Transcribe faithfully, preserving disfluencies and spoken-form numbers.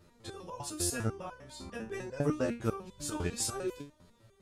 to the loss of seven lives and Ben never let go, so he decided to